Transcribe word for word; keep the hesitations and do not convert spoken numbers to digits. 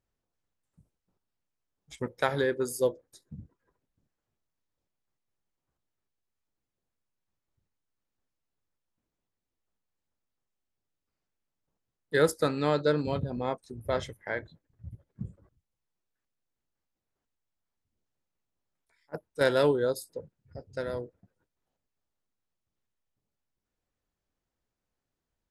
مش مرتاح ليه بالظبط؟ يا اسطى النوع ده المواجهة معاه بتنفعش في حاجة. حتى لو يا اسطى، حتى لو.